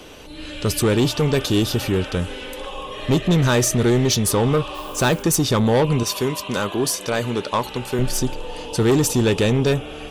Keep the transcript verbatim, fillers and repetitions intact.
das zur Errichtung der Kirche führte. Mitten im heißen römischen Sommer zeigte sich am Morgen des fünften August dreihundertachtundfünfzig, so will es die Legende,